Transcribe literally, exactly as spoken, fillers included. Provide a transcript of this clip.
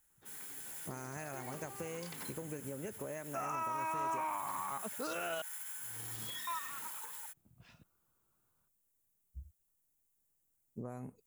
À, hay là làm quán cà phê. Thì công việc nhiều nhất của em là em làm quán cà phê chị ạ. Vâng.